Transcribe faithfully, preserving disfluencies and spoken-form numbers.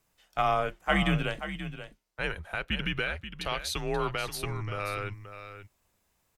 Uh, how are you doing today? How are you doing today? Hey man, happy to be back. To talk back. some more Talk about some, some, uh, some uh,